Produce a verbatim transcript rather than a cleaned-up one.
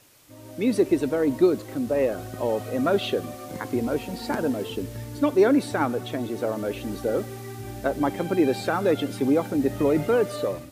Music is a very good conveyor of emotion, happy emotion, sad emotion. It's not the only sound that changes our emotions though. At my company, The Sound Agency, we often deploy birdsong.